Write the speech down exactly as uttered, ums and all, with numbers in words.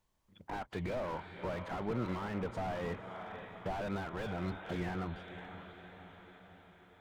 have to go. Like, I wouldn't mind if I got in that rhythm again of